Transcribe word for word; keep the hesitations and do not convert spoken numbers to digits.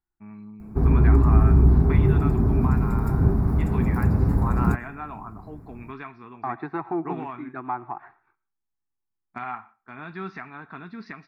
嗯，怎么讲，很肥的那种动漫啊，一堆女孩子喜欢啊，那种很后宫的这样子的东西啊，就是后宫系的漫画啊，可能就想可能就想